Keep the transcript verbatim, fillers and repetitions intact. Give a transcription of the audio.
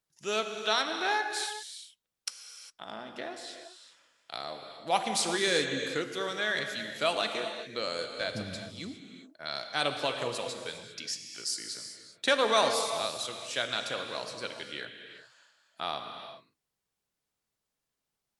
The Diamondbacks, I guess. Uh, Joakim Soria you could throw in there if you felt like it, but that's up to you. Uh, Adam Plutko has also been decent this season. Taylor Wells, uh, so shouting out Taylor Wells, he's had a good year. Um,